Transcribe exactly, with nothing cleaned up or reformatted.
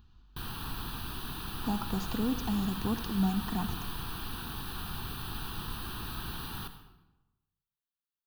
Как построить аэропорт в Minecraft?